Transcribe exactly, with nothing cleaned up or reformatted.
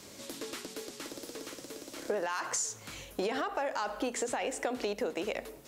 Relax. यहाँ पर आपकी एक्सरसाइज कंप्लीट होती है।